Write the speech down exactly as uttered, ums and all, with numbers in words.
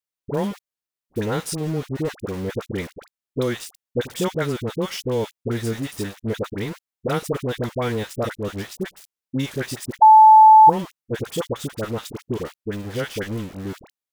Пром – финансовому директору MetaPrint. То есть, это все указывает на то, что производитель MetaPrint, транспортная компания Stark Logistics и их российский Пром – это все, по сути, одна структура, принадлежащая одним людям.